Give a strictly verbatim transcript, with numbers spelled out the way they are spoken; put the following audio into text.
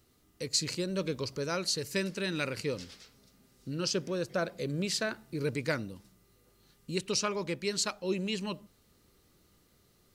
exigiendo que Cospedal se centre en la región. No se puede estar en misa y repicando. Y esto es algo que piensa hoy mismo